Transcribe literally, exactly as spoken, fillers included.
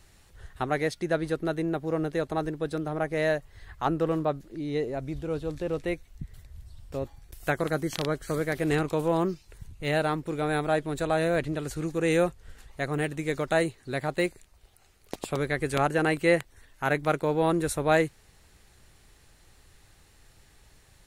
আমরা এসটি দাবি যতনা দিন না পূরণ হতে অতনা দিন পর্যন্ত আমরাকে আন্দোলন বা বিদ্রোহ চলতে রতে তো তাকর খাতির সবাই সবাই কাকে নেহর কবন এ রামপুর গ্রামে আমরা পৌঁছলা এঠিনটালে শুরু করে এখন এর দিকে গোটাই লেখাতে সবাই কাকে জোহার জানাইকে আরেকবার কবন যে সবাই